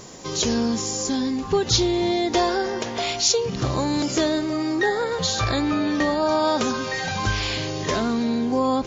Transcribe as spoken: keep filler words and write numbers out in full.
就算不值得，心痛怎么闪躲？让我